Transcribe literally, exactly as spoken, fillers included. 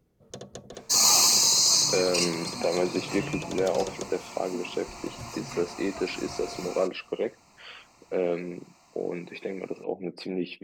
Ähm, da man sich wirklich sehr oft mit der Frage beschäftigt, ist das ethisch, ist das moralisch korrekt? Ähm, und ich denke mal, das ist auch eine ziemlich